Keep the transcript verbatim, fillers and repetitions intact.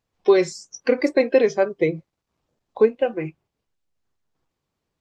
Pues creo que está interesante. Cuéntame.